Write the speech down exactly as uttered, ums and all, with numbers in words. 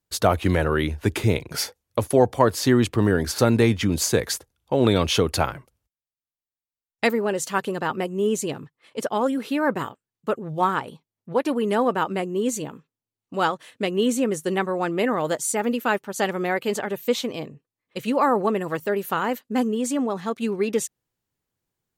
documentary The Kings, a four-part series premiering Sunday, June sixth, only on Showtime. Everyone is talking about magnesium. It's all you hear about. But why? What do we know about magnesium? Well, magnesium is the number one mineral that seventy-five percent of Americans are deficient in. If you are a woman over thirty-five, magnesium will help you rediscover